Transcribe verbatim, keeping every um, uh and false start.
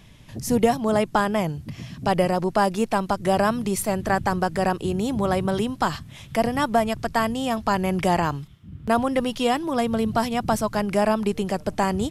Sudah mulai panen. Pada Rabu pagi tampak garam di sentra tambak garam ini mulai melimpah karena banyak petani yang panen garam. Namun demikian, mulai melimpahnya pasokan garam di tingkat petani